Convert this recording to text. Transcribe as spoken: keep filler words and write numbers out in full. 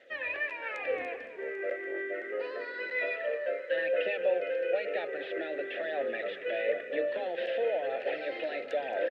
Kibble, wake up and smell the trail mix, babe. You call four when you play golf.